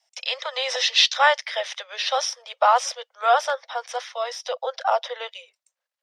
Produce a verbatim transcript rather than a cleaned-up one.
Die indonesischen Streitkräfte beschossen die Basis mit Mörsern, Panzerfäuste und Artillerie.